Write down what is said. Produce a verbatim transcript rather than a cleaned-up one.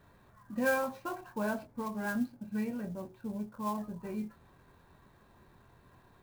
There are software programs available to record the data.